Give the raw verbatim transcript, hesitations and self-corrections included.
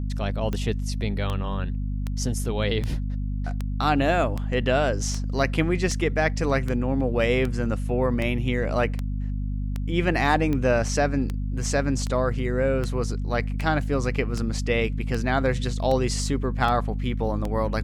like all the shit that's been going on since the wave. I know, it does. Like, can we just get back to like the normal waves and the four main hero? Like, even adding the seven the seven star heroes was like, it kind of feels like it was a mistake, because now there's just all these super powerful people in the world. Like,